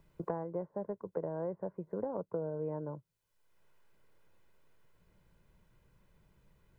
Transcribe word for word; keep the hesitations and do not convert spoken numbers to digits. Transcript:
tal, ¿ya estás recuperada de esa fisura o todavía no?